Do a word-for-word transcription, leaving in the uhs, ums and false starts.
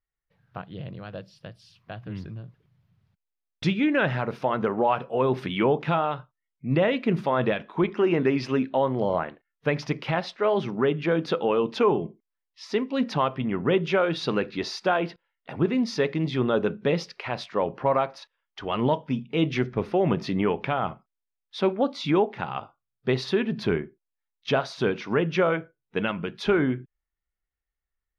But yeah, anyway, that's that's Bathurst, mm. isn't it? Do you know how to find the right oil for your car? Now you can find out quickly and easily online, thanks to Castrol's Rego to Oil tool. Simply type in your Rego, select your state, and within seconds you'll know the best Castrol products to unlock the edge of performance in your car. So what's your car best suited to? Just search Rego, the number two,